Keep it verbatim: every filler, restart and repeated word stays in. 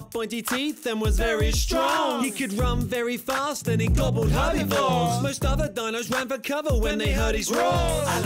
pointy teeth and was very strong. He could run very fast and he gobbled herbivores. Most other dinos ran for cover when they heard his roar.